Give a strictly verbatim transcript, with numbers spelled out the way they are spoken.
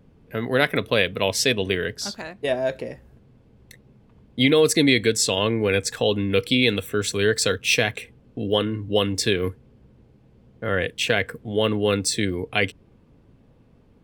Um, we're not going to play it, but I'll say the lyrics. Okay. Yeah, okay. You know it's going to be a good song when it's called Nookie and the first lyrics are check one one two. All right, check one one two. I